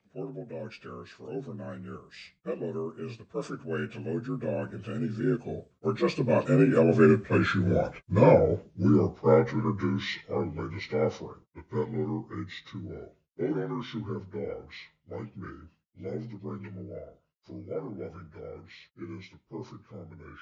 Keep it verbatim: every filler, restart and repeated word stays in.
portable dog stairs for over nine years. PetLoader is the perfect way to load your dog into any vehicle or just about any elevated place you want. Now, we are proud to introduce our latest offering, the PetLoader H two O. Boat owners who have dogs, like me, love to bring them along. For water-loving dogs, it is the perfect combination.